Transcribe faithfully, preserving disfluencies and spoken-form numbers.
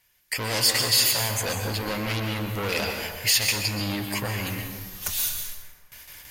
Korezka's father was a Romanian boyar who settled in the Ukraine.